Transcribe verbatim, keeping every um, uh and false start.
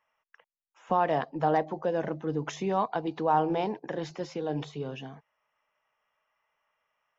Fora de l'època de reproducció habitualment resta silenciosa.